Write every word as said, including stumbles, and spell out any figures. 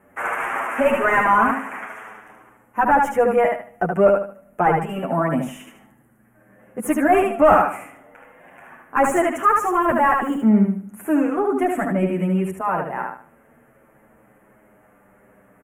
Hey, Grandma, how about you go get a book by Dean Ornish? It's a great book. I said it talks a lot about eating food, a little different maybe than you've thought about.